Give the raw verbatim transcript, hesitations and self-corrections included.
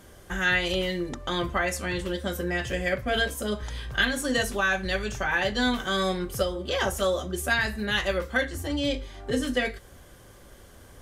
high-end um, price range when it comes to natural hair products. So honestly, that's why I've never tried them. Um, so yeah, so besides not ever purchasing it, this is their